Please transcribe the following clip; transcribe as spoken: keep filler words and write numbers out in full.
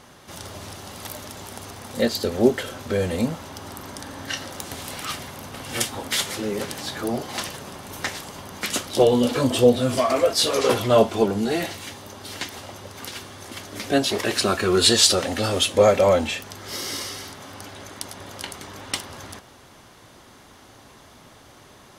It's the wood burning. It's clear, it's cool. It's all in a controlled environment, so there's no problem there. The pencil acts like a resistor and glows bright orange.